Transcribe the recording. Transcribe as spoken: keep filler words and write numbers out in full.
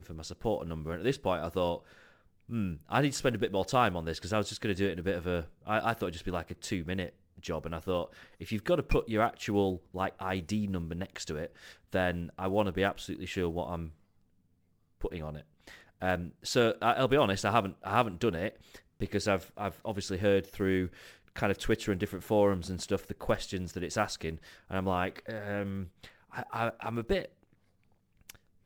for my supporter number. And at this point, I thought, hmm, I need to spend a bit more time on this because I was just going to do it in a bit of a. I, I thought it'd just be like a two minute job, and I thought if you've got to put your actual like I D number next to it, then I want to be absolutely sure what I'm putting on it. Um, so I'll be honest, I haven't I haven't done it because I've I've obviously heard through kind of Twitter and different forums and stuff the questions that it's asking, and I'm like, um, I, I, I'm a bit